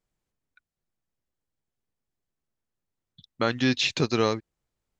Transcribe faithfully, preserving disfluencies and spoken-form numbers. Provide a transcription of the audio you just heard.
Bence de cheetah'dır abi.